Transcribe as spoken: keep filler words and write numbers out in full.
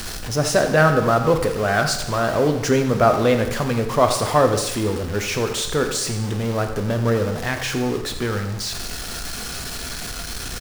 As I sat down to my book at last, my old dream about Lena coming across the harvest field in her short skirt seemed to me like the memory of an actual experience.